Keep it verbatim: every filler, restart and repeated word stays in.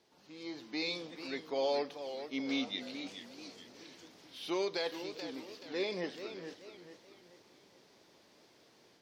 He is being recalled immediately so that he can explain his position.